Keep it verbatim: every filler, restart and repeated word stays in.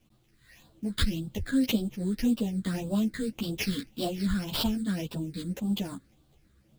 目前特區政府推進大灣區建設有以下三大重點工作：